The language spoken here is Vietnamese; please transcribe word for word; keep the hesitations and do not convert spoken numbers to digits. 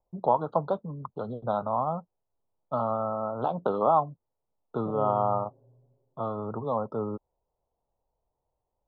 cũng có cái phong cách kiểu như là nó ờ, lãng tử á, không từ Ờ, ờ, ờ, đúng rồi, từ